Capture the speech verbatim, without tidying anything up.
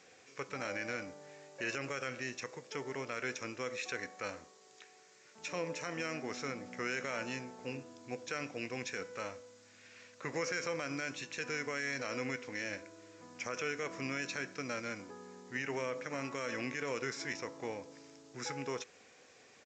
싶었던 아내는 예전과 달리 적극적으로 나를 전도하기 시작했다. 처음 참여한 곳은 교회가 아닌 공, 목장 공동체였다. 그곳에서 만난 지체들과의 나눔을 통해 좌절과 분노에 차있던 나는 위로와 평안과 용기를 얻을 수 있었고 웃음도